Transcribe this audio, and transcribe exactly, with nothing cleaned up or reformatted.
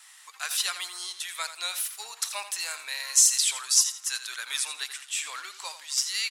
à Firminy du vingt-neuf au trente et un mai. C'est sur le site de la Maison de la Culture Le Corbusier